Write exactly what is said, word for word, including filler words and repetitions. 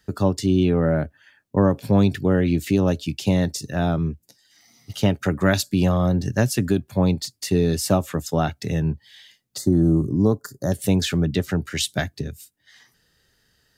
difficulty or a or a point where you feel like you can't um, you can't progress beyond, that's a good point to self-reflect and to look at things from a different perspective.